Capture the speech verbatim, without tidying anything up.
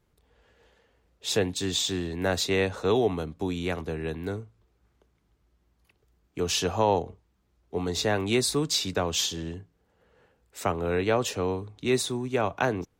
甚至是那些和我们不一样的人呢？有时候，我们向耶稣祈祷时，反而要求耶稣要按